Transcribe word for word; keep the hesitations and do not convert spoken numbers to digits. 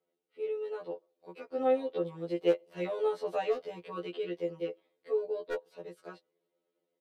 フィルムなど顧客の用途に応じて多様な素材を提供できる点で競合と差別化